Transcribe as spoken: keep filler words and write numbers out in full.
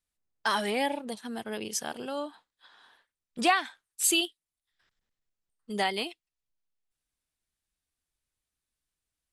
A ver, déjame revisarlo. Ya, sí, dale.